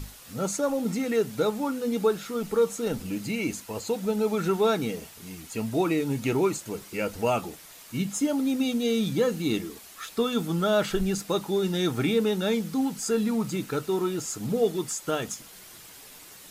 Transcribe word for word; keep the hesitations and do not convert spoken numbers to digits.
На самом деле, довольно небольшой процент людей способны на выживание, и тем более на геройство и отвагу. И тем не менее я верю, что и в наше неспокойное время найдутся люди, которые смогут стать